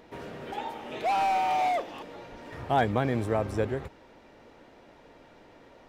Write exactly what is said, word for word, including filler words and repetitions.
Hi, my name is Rob Zedrick.